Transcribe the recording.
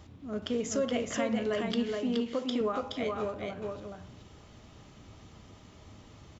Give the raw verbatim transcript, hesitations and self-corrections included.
Okay, so okay, that so kind of like give you, perk you up at work, at work lah.